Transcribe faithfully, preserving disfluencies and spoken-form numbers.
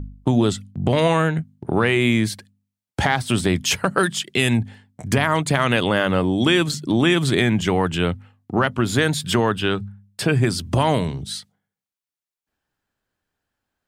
who was born, raised, pastors a church in downtown Atlanta, lives lives in Georgia, represents Georgia to his bones.